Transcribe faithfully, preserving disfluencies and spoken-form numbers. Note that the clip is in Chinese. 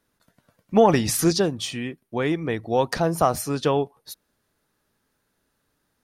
莫里斯镇区为美国堪萨斯州